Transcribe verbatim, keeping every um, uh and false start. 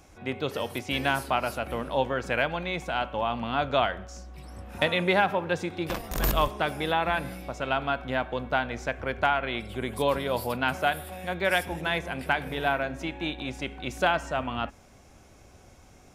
dito sa opisina para sa turnover ceremony sa ato ang mga guards. And in behalf of the City Government of Tagbilaran, pasalamat gihapunta ni Secretary Gregorio Honasan nga gi-recognize ang Tagbilaran City isip isa sa mga